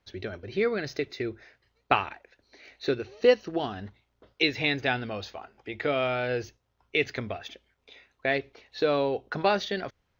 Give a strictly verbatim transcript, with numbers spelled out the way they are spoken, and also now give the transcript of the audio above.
to be doing. But here we're going to stick to five. So the fifth one is hands down the most fun because it's combustion. Okay, so combustion,